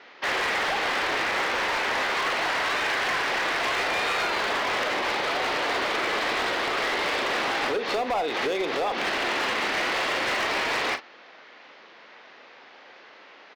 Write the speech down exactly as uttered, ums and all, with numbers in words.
At least somebody's digging something.